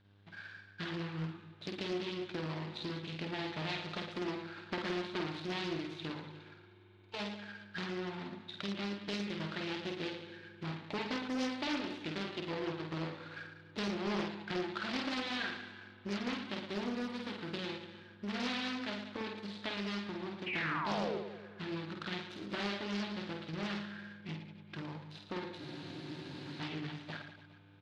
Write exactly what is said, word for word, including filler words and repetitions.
あの受験勉強をしなきゃいけないから部活も他の人もしないんですよ。で、あの受験勉強ばっかりやってて、まあ、合格はしたんですけど、希望のところ。でも、あの体が眠って運動不足で、なんかスポーツしたいなと思ってたので、あの部活、大学に入った時は、えっと、スポーツになりました。